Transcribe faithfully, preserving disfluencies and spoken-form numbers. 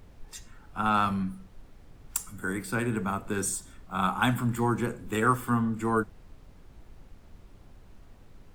Um, I'm very excited about this. Uh, I'm from Georgia. They're from Georgia.